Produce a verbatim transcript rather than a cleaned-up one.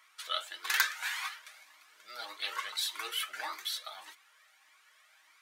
stuff in there. No evidence, loose worms. Um,